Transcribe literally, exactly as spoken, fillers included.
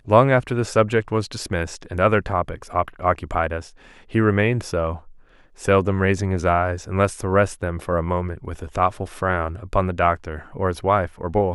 Long after the subject was dismissed and other topics op- occupied us, he remained so, seldom raising his eyes, unless to rest them for a moment with a thoughtful frown upon the doctor or his wife or both.